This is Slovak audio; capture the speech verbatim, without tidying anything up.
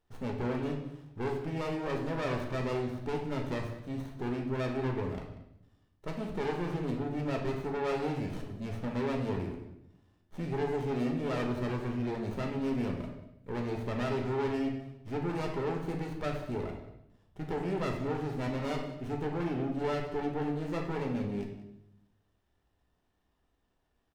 Snepoviny rozpíjajú a znova rozpadajú späť na časti, z ktorých bola vyrobená. Takýchto rozložených ľudí má pred sebou aj Ježiš v dnešnom evanjeliu. Či ich rozložili iní, alebo sa rozložili oni sami, nevieme. Evanjelista Marek hovorí, že boli ako ovce bez pastiera. Tento výraz môže znamenať, že to boli ľudia, ktorí boli nezakorenení.